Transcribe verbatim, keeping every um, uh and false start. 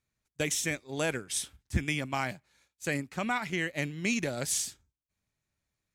they sent letters to Nehemiah saying, come out here and meet us